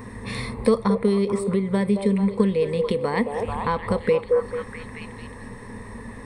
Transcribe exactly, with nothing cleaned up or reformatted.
तो आप इस बिलवादी चूर्ण को लेने के बाद आपका पेट